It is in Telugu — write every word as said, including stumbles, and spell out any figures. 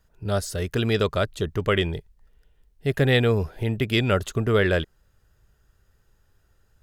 నా సైకిల్ మీదొక చెట్టు పడింది, ఇక నేను ఇంటికి నడుచుకుంటూ వెళ్ళాలి.